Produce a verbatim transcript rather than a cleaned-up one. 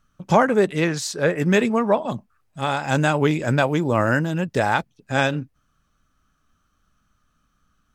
Part of it is uh, admitting we're wrong, uh, and that we and that we learn and adapt. And